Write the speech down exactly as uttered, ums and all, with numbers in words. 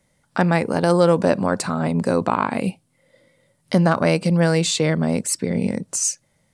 I might let a little bit more time go by. And that way I can really share my experience.